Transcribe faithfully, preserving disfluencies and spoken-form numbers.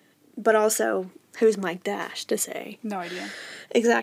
But also, who's Mike Dash to say? No idea. Exactly.